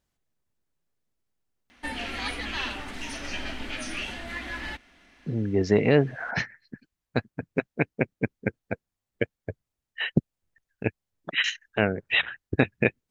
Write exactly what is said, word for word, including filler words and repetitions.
الجزائر.